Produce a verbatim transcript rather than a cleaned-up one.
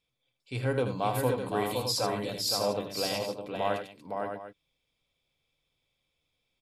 He heard a muffled grating sound and saw the blank marked mark.